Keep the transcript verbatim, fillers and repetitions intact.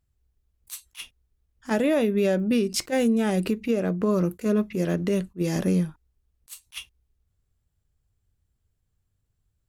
ariyo e wi abich ka inyaye gi piero aboro kelo piero adek wi ariyo.